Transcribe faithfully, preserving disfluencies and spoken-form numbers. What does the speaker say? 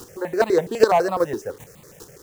గారు ఎంపీగా రాజీనామా చేశారు.